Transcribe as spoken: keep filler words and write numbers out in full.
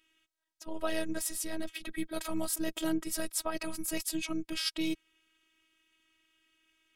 So, weil das ist ja eine P zwei P-Plattform aus Lettland, die seit zweitausendsechzehn schon besteht.